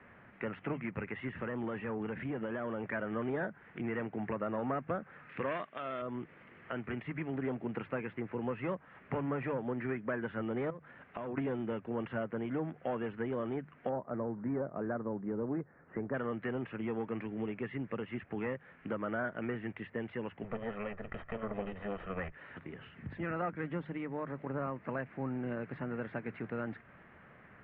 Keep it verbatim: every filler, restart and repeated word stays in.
que ens truqui, perquè així farem la geografia d'allà on encara no n'hi ha i anirem completant el mapa, però eh, en principi voldríem contrastar aquesta informació. Pont Major, Montjuïc, Vall de Sant Daniel haurien de començar a tenir llum o des d'ahir a la nit o en el dia, al llarg del dia d'avui. Si encara no en tenen, seria bo que ens ho comuniquessin per així poder demanar a més insistència a les companyies elèctriques que normalitzin el servei. Senyor Nadal, crec jo seria bo recordar el telèfon que s'han d'adreçar aquests ciutadans